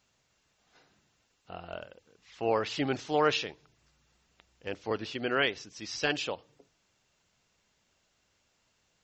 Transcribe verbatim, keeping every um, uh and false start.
uh, for human flourishing and for the human race. It's essential.